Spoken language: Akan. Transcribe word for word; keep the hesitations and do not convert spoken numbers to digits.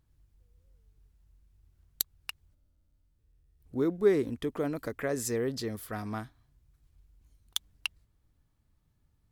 Woebuee ntokura no kakra dze regye mframa.